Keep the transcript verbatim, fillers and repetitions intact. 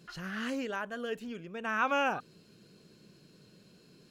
ใช่ร้านนั้นเลยที่อยู่ริมแม่น้ำอ่ะ